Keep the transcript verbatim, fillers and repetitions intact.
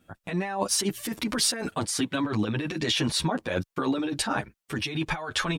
And now save fifty percent on Sleep Number limited edition smart beds for a limited time. For J D Power twenty